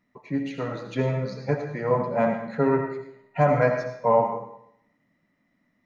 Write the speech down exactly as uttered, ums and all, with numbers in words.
features James Hetfield and Kirk Hammett of